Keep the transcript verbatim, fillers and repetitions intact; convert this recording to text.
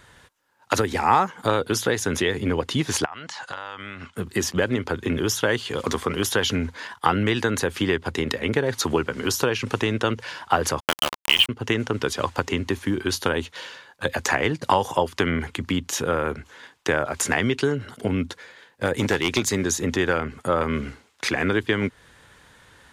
Also ja, äh, Österreich ist ein sehr innovatives Land. Ähm, es werden in, in Österreich, also von österreichischen Anmeldern, sehr viele Patente eingereicht, sowohl beim österreichischen Patentamt als auch beim europäischen Patentamt, das ja auch Patente für Österreich äh, erteilt, auch auf dem Gebiet äh, der Arzneimittel. Und äh, in der Regel sind es entweder ähm, kleinere Firmen,